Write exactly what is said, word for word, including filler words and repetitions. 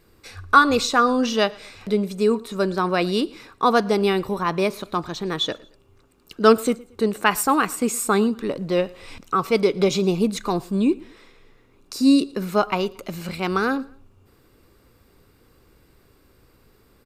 En échange d'une vidéo que tu vas nous envoyer, on va te donner un gros rabais sur ton prochain achat. Donc, c'est une façon assez simple de, en fait, de, de générer du contenu qui va être vraiment